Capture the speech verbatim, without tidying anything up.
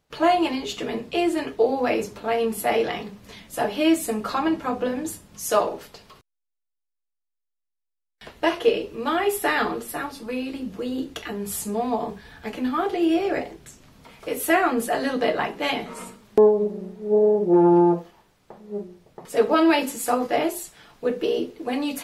Playing an instrument isn't always plain sailing, so here's some common problems solved. Becky, my sound sounds really weak and small. I can hardly hear it. It sounds a little bit like this. So one way to solve this would be when you